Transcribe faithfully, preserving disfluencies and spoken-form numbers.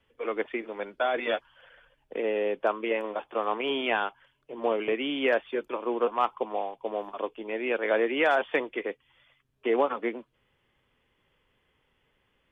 todo lo que es indumentaria, eh, también gastronomía, mueblerías y otros rubros más como como marroquinería, regalería, hacen que que bueno que